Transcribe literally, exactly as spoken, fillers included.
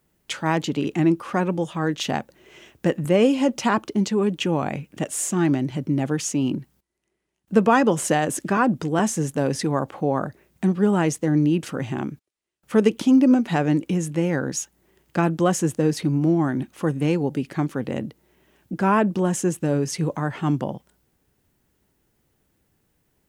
tragedy, and incredible hardship, but they had tapped into a joy that Simon had never seen. The Bible says God blesses those who are poor and realize their need for Him. For the kingdom of heaven is theirs. God blesses those who mourn, for they will be comforted. God blesses those who are humble.